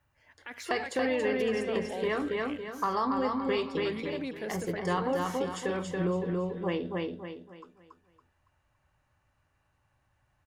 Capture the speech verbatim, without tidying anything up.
Factory release of film, along with Breaking, as a double feature Blu-ray.